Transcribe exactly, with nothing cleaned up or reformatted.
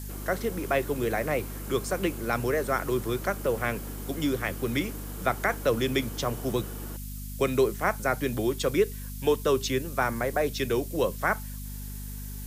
Các thiết bị bay không người lái này được xác định là mối đe dọa đối với các tàu hàng cũng như Hải quân Mỹ và các tàu liên minh trong khu vực. Quân đội Pháp ra tuyên bố cho biết một tàu chiến và máy bay chiến đấu của Pháp